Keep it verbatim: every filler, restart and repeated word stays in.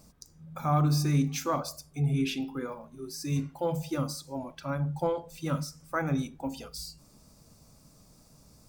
How to say trust in Haitian Creole? You say confiance one more time. Confiance. Finally, confiance.